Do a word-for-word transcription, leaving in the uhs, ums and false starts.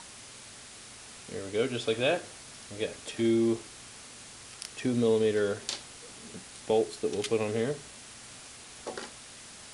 There we go, just like that. We got two two millimeter bolts that we'll put on here.